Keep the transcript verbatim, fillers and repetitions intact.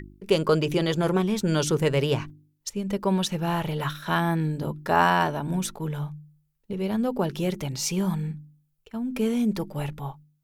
que en condiciones normales no sucedería. Siente cómo se va relajando cada músculo, liberando cualquier tensión que aún quede en tu cuerpo.